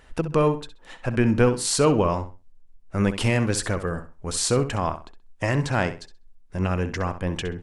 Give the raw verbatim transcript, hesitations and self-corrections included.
The boat had been built so well, and the canvas cover was so taut and tight that not a drop entered.